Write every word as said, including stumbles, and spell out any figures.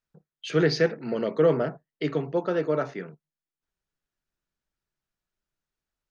Suele ser monocroma y con poca decoración.